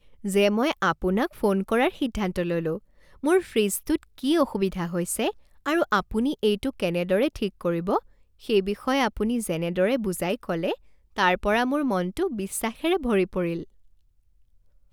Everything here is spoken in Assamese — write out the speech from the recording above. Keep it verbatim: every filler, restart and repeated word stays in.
যে মই আপোনাক ফোন কৰাৰ সিদ্ধান্ত ল'লোঁ। মোৰ ফ্ৰিজটোত কি অসুবিধা হৈছে আৰু আপুনি এইটো কেনেদৰে ঠিক কৰিব সেই বিষয়ে আপুনি যেনেদৰে বুজাই ক'লে তাৰ পৰা মোৰ মনটো বিশ্বাসেৰে ভৰি পৰিল।